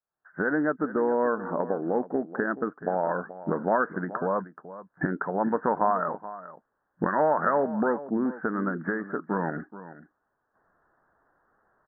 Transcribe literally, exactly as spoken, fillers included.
Sitting at the door of a local campus bar, the Varsity Club, in Columbus, Ohio, when all hell broke loose in an adjacent room.